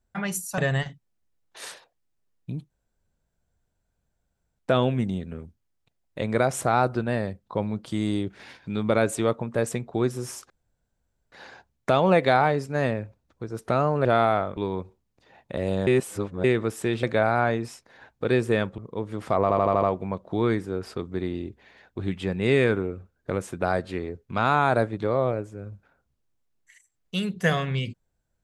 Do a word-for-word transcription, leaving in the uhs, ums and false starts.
uma história, né? Então, menino, é engraçado, né? Como que no Brasil acontecem coisas tão legais, né? Coisas tão legais. É, isso, ver vocês legais. Por exemplo, ouviu falar alguma coisa sobre o Rio de Janeiro, aquela cidade maravilhosa? Então, amigo.